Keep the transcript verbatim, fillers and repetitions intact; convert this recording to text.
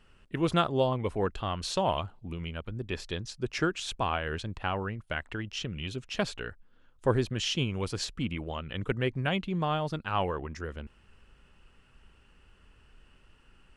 It was not long before Tom saw, looming up in the distance, the church spires and towering factory chimneys of Chester, for his machine was a speedy one and could make ninety miles an hour when driven.